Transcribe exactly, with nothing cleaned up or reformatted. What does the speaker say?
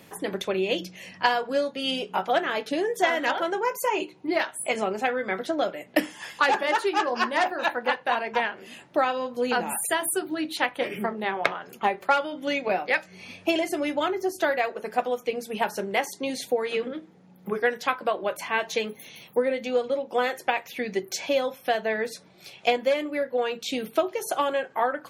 number twenty-eight, uh, will be up on iTunes and uh-huh. up on the website. Yes. As long as I remember to load it. I bet you you'll never forget that again. Probably not. Obsessively check it from now on. I probably will. Yep. Hey, listen, we wanted to start out with a couple of things. We have some Nest news for you. Mm-hmm. We're going to talk about what's hatching. We're going to do a little glance back through the tail feathers. And then we're going to focus on an article